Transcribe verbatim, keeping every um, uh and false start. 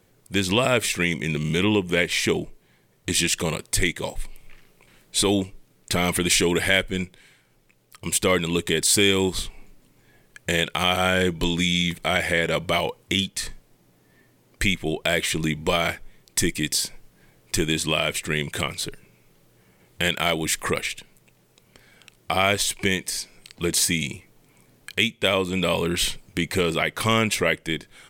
this live stream in the middle of that show is just going to take off. So time for the show to happen. I'm starting to look at sales, and I believe I had about eight people actually buy tickets to this live stream concert, and I was crushed. I spent, let's see, eight thousand dollars because I contracted